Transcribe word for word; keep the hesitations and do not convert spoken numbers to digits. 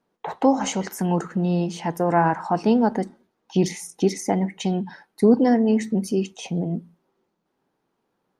дутуу хошуулдсан өрхний шазуураар холын одод жирс жирс анивчин зүүд нойрны ертөнцийг чимнэ.